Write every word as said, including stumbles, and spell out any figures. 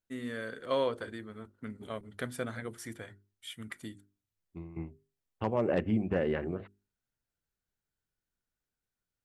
اه آه، تقريبا من اه من كام سنة، حاجة بسيطة يعني مش من كتير. مم. طبعا قديم ده يعني مثلا.